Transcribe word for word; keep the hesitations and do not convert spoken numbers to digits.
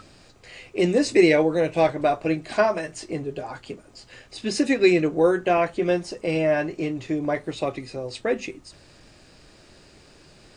In this video, we're going to talk about putting comments into documents, specifically into Word documents and into Microsoft Excel spreadsheets.